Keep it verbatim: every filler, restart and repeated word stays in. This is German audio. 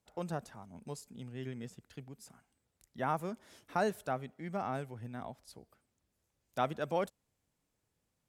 untertan und mussten ihm regelmäßig Tribut zahlen. Jahwe half David überall, wohin er auch zog. David erbeutete